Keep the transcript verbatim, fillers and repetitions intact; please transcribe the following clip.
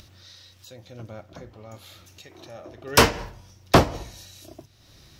thinking about people I've kicked out of the group.